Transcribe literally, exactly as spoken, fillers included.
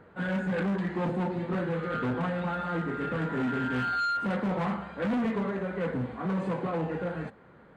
Seru di kofo kita jaga doa yang mana itu kita kerja. Saya tahu, ini ni korang jaga tu. Alam sebab kita ni.